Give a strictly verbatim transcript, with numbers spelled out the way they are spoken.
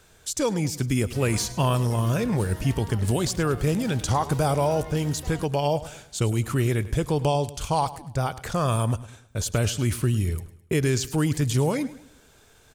Still needs to be a place online where people can voice their opinion and talk about all things pickleball, so we created pickleball talk dot com especially for you. It is free to join.